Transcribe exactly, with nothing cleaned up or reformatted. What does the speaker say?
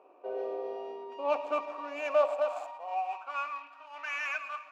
But the prima spoken to me in the